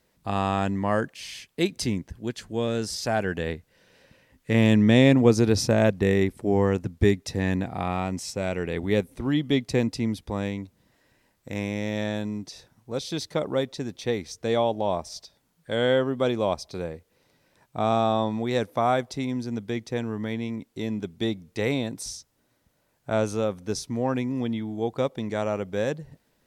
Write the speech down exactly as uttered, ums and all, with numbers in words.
on March eighteenth, which was Saturday. And man, was it a sad day for the Big Ten on Saturday. We had three Big Ten teams playing, and let's just cut right to the chase. They all lost. Everybody lost today. Um, we had five teams in the Big Ten remaining in the Big Dance as of this morning when you woke up and got out of bed.